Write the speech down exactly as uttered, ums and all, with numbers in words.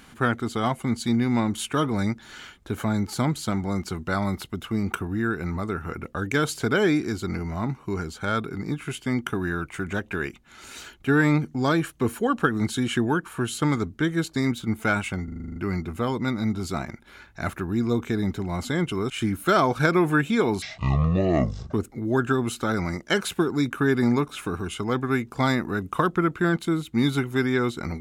practice, I often see new moms struggling to find some semblance of balance between career and motherhood. Our guest today is a new mom who has had an interesting career trajectory. During life before pregnancy, she worked for some of the biggest names in fashion, doing development and design. After relocating to Los Angeles, she fell head over heels in love with wardrobe styling, expertly creating looks for her celebrity client red carpet appearances, music videos, and